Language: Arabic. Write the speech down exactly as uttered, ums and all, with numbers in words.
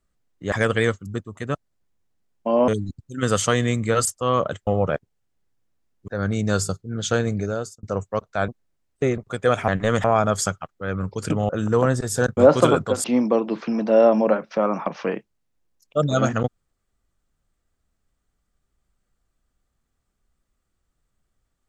هي حاجات غريبه في البيت وكده. اه. فيلم ذا شاينينج يا اسطى الف مرعب. ثمانين يا اسطى فيلم شاينينج ده يا اسطى، انت لو اتفرجت عليه ممكن تعمل حاجه، نعمل حاجه على نفسك حرفيا من كتر ما هو اللي هو نازل سنه، من ولسه كتر التصوير. فكرتين برضو الفيلم ده مرعب فعلا حرفيا. انا فاهم. احنا ممكن